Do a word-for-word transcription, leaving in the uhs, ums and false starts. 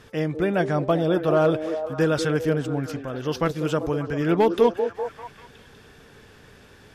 en plena campaña electoral de las elecciones municipales. Los partidos ya pueden pedir el voto.